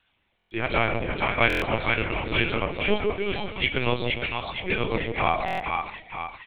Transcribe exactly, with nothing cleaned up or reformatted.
Sie hat eine Reiterseite, die genauso mehrere Sprachen.